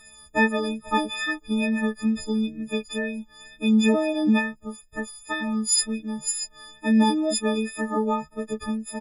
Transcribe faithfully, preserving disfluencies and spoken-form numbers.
Beverly Hills happy in her complete victory, enjoyed a nap of profound sweetness, and then was ready for her walk with the princess.